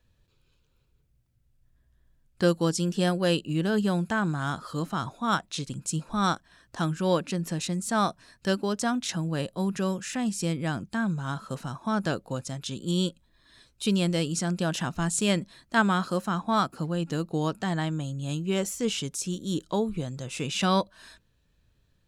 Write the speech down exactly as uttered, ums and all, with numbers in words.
德国今天为娱乐用大麻合法化制定计划，倘若政策生效，德国将成为欧洲率先让大麻合法化的国家之一。去年的一项调查发现，大麻合法化可为德国带来每年约四十七亿欧元的税收，